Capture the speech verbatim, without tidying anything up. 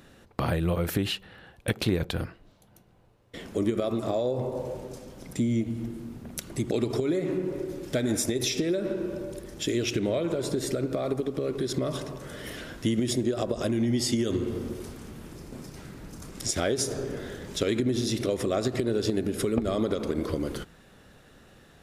beiläufig erklärte. Und wir werden auch die, die Protokolle dann ins Netz stellen. Das erste Mal, dass das Land Baden-Württemberg das macht. Die müssen wir aber anonymisieren. Das heißt, Zeuge müssen sich darauf verlassen können, dass sie nicht mit vollem Namen da drin kommen.